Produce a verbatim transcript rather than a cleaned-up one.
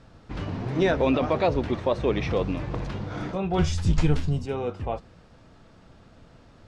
Нет. Он там показывал какую-то фасоль еще одну. Он больше стикеров не делает фас.